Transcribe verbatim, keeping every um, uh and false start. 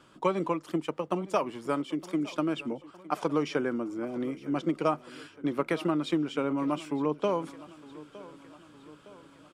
קודם כל צריכים לשפר את המוצר, בשביל זה אנשים צריכים להשתמש בו, אף אחד לא ישלם על זה, אני, מה שנקרא, אני אבקש מאנשים לשלם על משהו לא טוב,